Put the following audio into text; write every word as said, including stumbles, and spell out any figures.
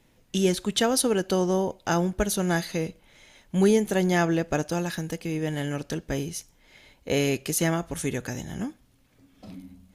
Y escuchaba sobre todo a un personaje muy entrañable para toda la gente que vive en el norte del país, eh, que se llama Porfirio Cadena, ¿no?